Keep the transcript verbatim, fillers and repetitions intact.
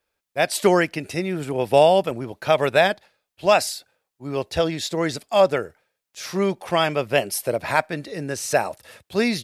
That story continues to evolve, and we will cover that. Plus, we will tell you stories of other true crime events that have happened in the South. Please